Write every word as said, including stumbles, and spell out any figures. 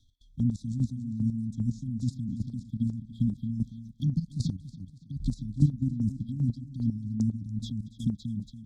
And the solutions are to traditional discount is to be and back to self, back to self, we are good enough to do what you've done and you want to to to